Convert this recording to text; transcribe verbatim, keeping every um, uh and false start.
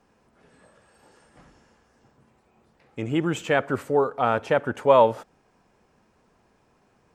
In Hebrews chapter four, uh, chapter twelve,